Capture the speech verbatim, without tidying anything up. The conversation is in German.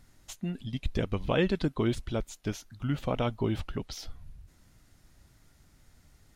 Im Westen liegt der bewaldete Golfplatz des Glyfada Golf Clubs.